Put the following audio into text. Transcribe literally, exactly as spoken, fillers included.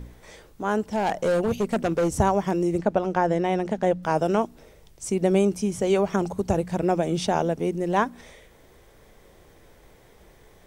maanta wixii ka dambaysa waxaan idinka balan qaadaynaa inaan ka qayb qaadano si dhamayntiisa iyo waxaan ku tari karnaba insha Allah biidnillah